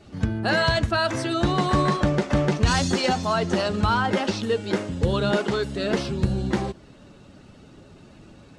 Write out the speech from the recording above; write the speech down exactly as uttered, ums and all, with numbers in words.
Hör einfach zu. Kneift dir heute mal der Schlippi oder drückt der Schuh?